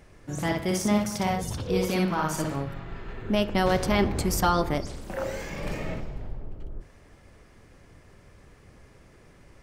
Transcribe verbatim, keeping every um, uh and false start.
That this next test is impossible. Make no attempt to solve it.